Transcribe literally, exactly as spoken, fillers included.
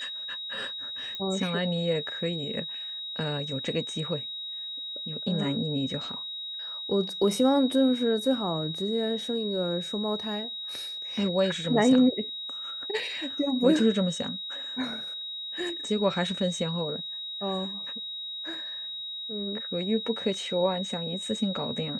哦，是，将来你也可以，呃，有这个机会，有一男嗯，一女就好。我我希望就是最好直接生一个双胞胎，哎，我也是这么想，一男一女，就不用。我就是这么想，结果还是分先后了，哦，嗯。可遇不可求啊！你想一次性搞定。